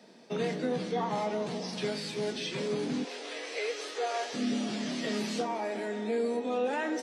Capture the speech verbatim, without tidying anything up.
Liquor bottles, just what you expect inside her new Balenciaga.